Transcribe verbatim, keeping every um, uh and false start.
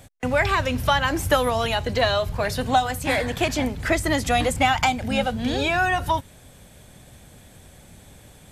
And we're having fun. I'm still rolling out the dough, of course, with Lois here in the kitchen. Kristen has joined us now, and we have a beautiful